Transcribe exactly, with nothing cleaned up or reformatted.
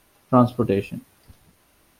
Transportation.